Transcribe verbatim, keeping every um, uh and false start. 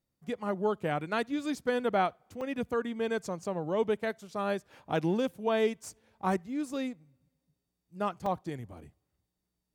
get my workout. And I'd usually spend about twenty to thirty minutes on some aerobic exercise. I'd lift weights. I'd usually not talk to anybody.